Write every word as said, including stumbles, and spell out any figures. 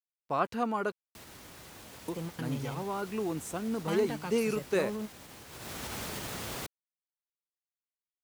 ಪಾಠ ಮಾಡಕ್ ನಂಗ್ ಯಾವಾಗ್ಲೂ ಒಂದ್ ಸಣ್ಣ ಭಯ ಇದ್ದೇ ಇರುತ್ತೆ.